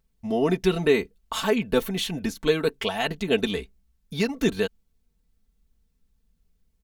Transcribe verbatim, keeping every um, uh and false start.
മോണിറ്ററിന്റെ high definition ഡിസ്പ്ലേയുടെ clarity കണ്ടില്ലേ, എന്ത് ര